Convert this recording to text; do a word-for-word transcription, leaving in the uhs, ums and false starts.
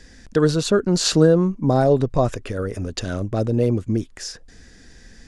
There was a certain slim, mild apothecary in the town by the name of Meeks.